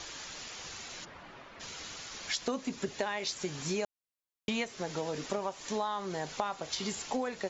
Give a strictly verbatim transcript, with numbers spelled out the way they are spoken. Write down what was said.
Что ты пытаешься делать? Честно говорю, православная, папа, через сколько